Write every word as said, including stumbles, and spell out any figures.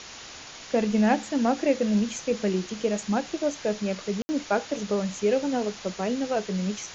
Координация макроэкономической политики рассматривалась как необходимый фактор сбалансированного глобального экономического